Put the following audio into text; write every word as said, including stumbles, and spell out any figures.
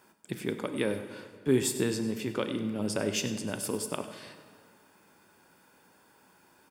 if you've got your boosters and if you've got your immunisations and that sort of stuff.